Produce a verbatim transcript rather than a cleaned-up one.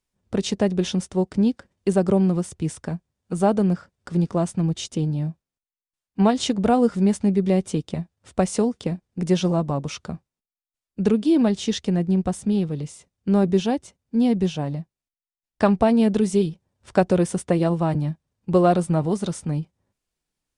Прочитать большинство книг из огромного списка, заданных к внеклассному чтению. Мальчик брал их в местной библиотеке, в поселке, где жила бабушка. Другие мальчишки над ним посмеивались, но обижать не обижали. Компания друзей, в которой состоял Ваня, была разновозрастной.